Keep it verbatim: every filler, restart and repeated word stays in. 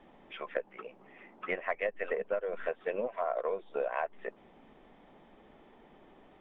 شوف قد ايه دي الحاجات اللي قدروا يخزنوها: رز، عدس،